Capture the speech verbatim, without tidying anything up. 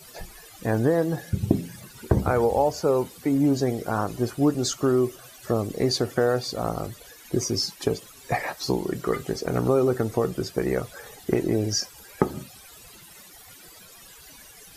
And then I will also be using uh, this wooden screw from Acer Ferris. Uh, this is just absolutely gorgeous, and I'm really looking forward to this video. It is